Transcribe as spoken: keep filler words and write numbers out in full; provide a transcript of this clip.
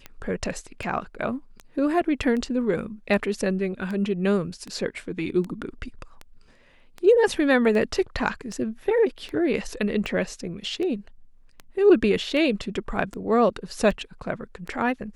protested Calico, who had returned to the room after sending a hundred gnomes to search for the Oogaboo people. You must remember that Tik-Tok is a very curious and interesting machine. It would be a shame to deprive the world of such a clever contrivance.